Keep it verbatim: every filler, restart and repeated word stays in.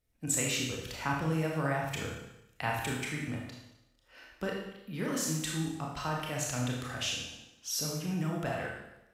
and say she lived happily ever after, after treatment. But you're listening to a podcast on depression, so you know better.